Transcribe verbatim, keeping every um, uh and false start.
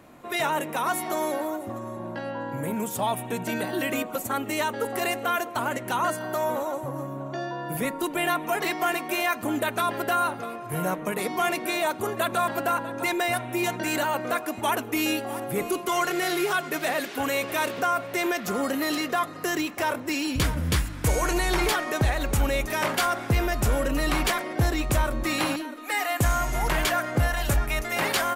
प्यार कास्तों मैनू सॉफ्ट जी मेलड़ी पसंद आ तू करे ताड़ ताड़ कास्तों वे तू बिना पढ़े बन के आ गुंडा टॉपदा बिना पढ़े बन के आ गुंडा टॉपदा ते मैं अद्धी अद्धी रात तक पढ़दी वे तू तोड़ने ली हड्ड वैल पुणे करदा ते मैं जोड़ने ली डॉक्टरी करदी तोड़ने ली हड्ड वैल पुणे करदा ते मैं जोड़ने ली डॉक्टरी करदी।